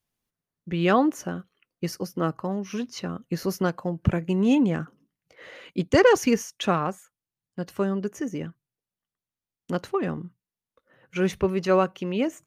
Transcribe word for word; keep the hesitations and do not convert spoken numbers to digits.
Bijące jest oznaką życia, jest oznaką pragnienia. I teraz jest czas na Twoją decyzję. Na Twoją. Żebyś powiedziała, kim jest